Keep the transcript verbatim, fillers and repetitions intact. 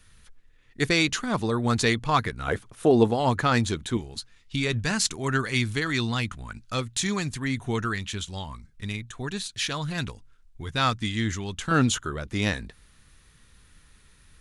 If a traveler wants a pocket knife full of all kinds of tools, he had best order a very light one of two and three quarter inches long in a tortoise shell handle without the usual turn screw at the end.